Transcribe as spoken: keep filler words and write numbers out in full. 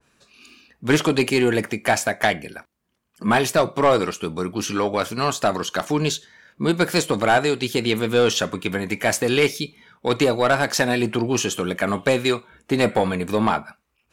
βρίσκονται κυριολεκτικά στα κάγκελα. Μάλιστα, ο πρόεδρος του Εμπορικού Συλλόγου Αθηνών, Σταύρος Καφούνης, μου είπε χθες το βράδυ ότι είχε διαβεβαιώσεις από κυβερνητικά στελέχη ότι η αγορά θα ξαναλειτουργούσε στο λεκανοπαίδιο την επόμενη εβδομάδα.